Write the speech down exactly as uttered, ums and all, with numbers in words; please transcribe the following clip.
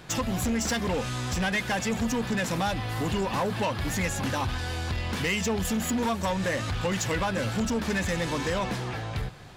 첫 우승을 시작으로 지난해까지 호주 오픈에서만 모두 아홉 번 우승했습니다. 메이저 우승 이십 번 가운데 거의 절반을 호주 오픈에서 해낸 건데요.